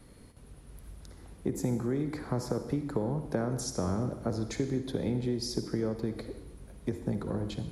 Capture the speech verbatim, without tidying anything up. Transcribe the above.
It's in Greek Hasapiko dance style as a tribute to Angie's Cypriotic ethnic origin.